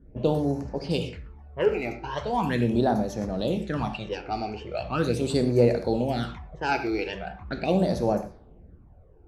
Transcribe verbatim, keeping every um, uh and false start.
သုံးဘူးโอเคဘာလို့ဒီနေ့ဘာတော့မလဲလို့မေးလာမယ်ဆိုရင်တော့လေကျွန်တော်မှဖြေစရာဘာမှမရှိပါဘူးဘာလို့ဆို social media ရဲ့အကုန်လုံးကအစားအကျိုးရလိုက်ပါအကောင်းတဲ့အဆိုက